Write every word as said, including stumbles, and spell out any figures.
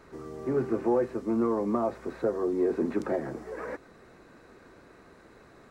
He was the voice of Minoru Mouse for several years in Japan.